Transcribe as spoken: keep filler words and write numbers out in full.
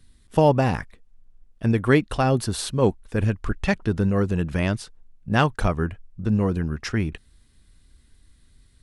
fall back, and the great clouds of smoke that had protected the northern advance now covered the northern retreat.